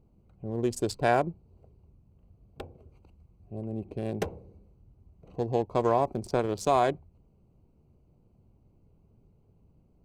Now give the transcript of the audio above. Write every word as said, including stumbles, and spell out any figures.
and release this tab. And then you can pull the whole cover off and set it aside.